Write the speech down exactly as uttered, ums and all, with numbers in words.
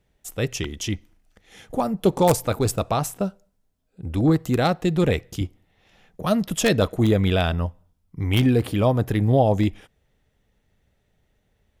Pasta e ceci. Quanto costa questa pasta? Due tirate d'orecchi. Quanto c'è da qui a Milano? Mille chilometri nuovi.